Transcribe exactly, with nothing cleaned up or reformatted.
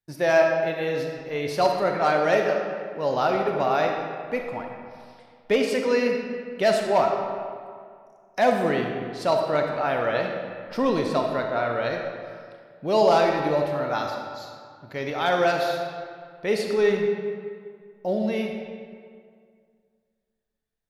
is that it is a self-directed I R A that will allow you to buy Bitcoin. Basically, guess what? Every self-directed I R A, truly self-directed I R A, will allow you to do alternative assets. Okay, the I R S basically only